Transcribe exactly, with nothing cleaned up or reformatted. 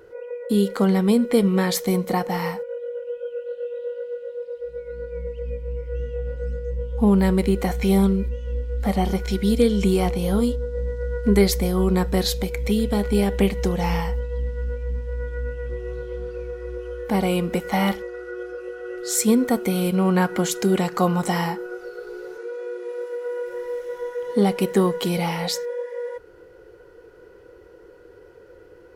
y con la mente más centrada. Una meditación para recibir el día de hoy desde una perspectiva de apertura. Para empezar, siéntate en una postura cómoda, la que tú quieras.